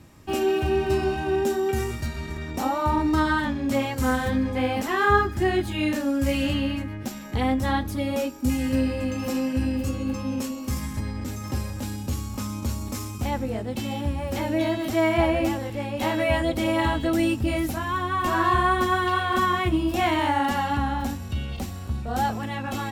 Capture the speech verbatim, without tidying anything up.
Oh, Monday, Monday, how could you leave and not take me? Every other day, every other day, every other day, every other day of the week is fine, yeah. But whenever